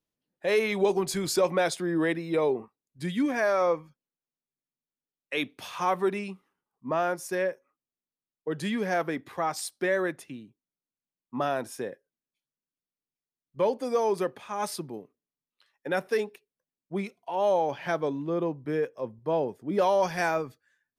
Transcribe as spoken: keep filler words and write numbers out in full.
Hey, welcome to Self Mastery Radio. Do you have a poverty mindset or do you have a prosperity mindset? Both of those are possible. And I think we all have a little bit of both. We all have